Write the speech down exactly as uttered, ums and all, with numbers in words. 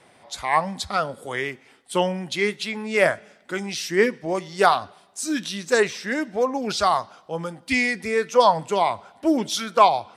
常忏悔，总结经验，跟学佛一样，自己在学佛路上我们跌跌撞撞，不知道